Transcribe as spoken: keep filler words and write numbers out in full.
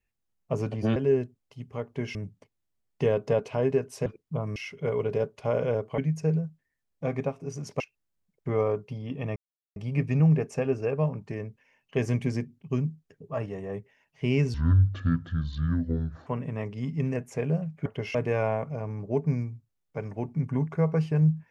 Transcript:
Also die Mhm. Zelle, die praktisch der, der Teil der Zelle ähm, sch- äh, oder der Teil äh, für die Zelle äh, gedacht ist, ist für die Energiegewinnung der Zelle selber und den Resynthesi- Rün- Eieiei, Res Synthetisierung. von Energie in der Zelle. Praktisch bei der ähm, roten, bei den roten Blutkörperchen